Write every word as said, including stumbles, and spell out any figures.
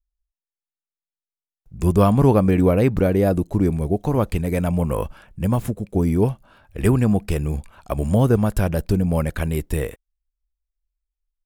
Thutha wa mũrũgamĩrĩri wa library ya thukuru ĩmwe gũkorwo akĩnegena mũno nĩ mabuku kũiywo, rĩu nĩ mũkenu amu mothe matandatũ nĩ monekanĩte.